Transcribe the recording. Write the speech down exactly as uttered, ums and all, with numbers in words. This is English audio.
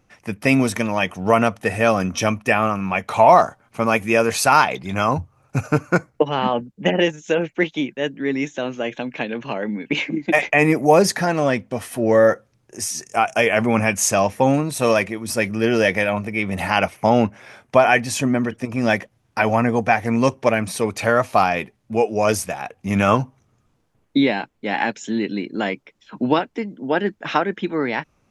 the thing was going to like run up the hill and jump down on my car from like the other side, you know? Wow, that is so freaky. That really sounds like some kind of horror movie. and, and it was kind of like before I, I, everyone had cell phones. So like, it was like literally like, I don't think I even had a phone, but I just remember thinking like, I want to go back and look, but I'm so terrified. What was that, you know? Yeah, yeah, absolutely. Like, what did, what did, how did people react?